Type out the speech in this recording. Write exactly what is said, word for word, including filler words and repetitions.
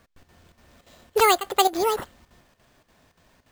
Джой, как ты полюбилась?